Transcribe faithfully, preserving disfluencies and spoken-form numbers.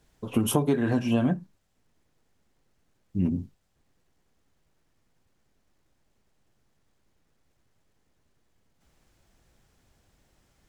좀 소개를 해주자면? 음,